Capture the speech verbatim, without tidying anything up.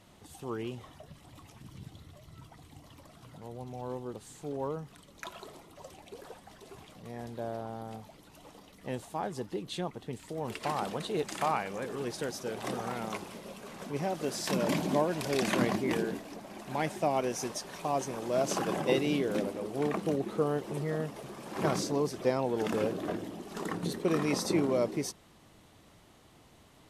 three. Roll one more over to four. And, uh, and five is a big jump between four and five. Once you hit five, it really starts to run around. We have this uh, garden hose right here. My thought is it's causing less of an eddy or like a whirlpool current in here. Kind of slows it down a little bit. Just putting these two uh, pieces